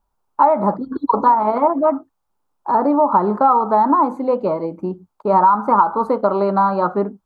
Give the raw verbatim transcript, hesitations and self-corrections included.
अरे ढकेल होता है बट, अरे वो हल्का होता है ना, इसलिए कह रही थी कि आराम से हाथों से कर लेना, या फिर